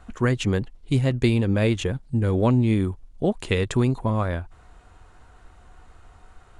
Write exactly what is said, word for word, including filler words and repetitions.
What regiment he had been a major no one knew or cared to inquire.